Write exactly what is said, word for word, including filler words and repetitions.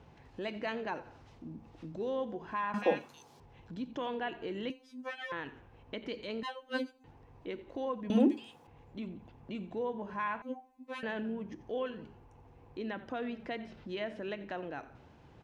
leggal ngal goobu haako gittongal e lekki an ete engal e koobi mum ɗi ɗi goobu haako nanuuji olɗi ina pawi kadi yeeso leggal ngal